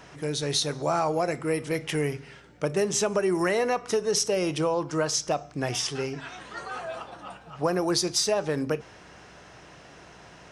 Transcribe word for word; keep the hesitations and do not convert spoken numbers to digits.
because I said, wow, what a great victory. But then somebody ran up to the stage all dressed up nicely when it was at seven. But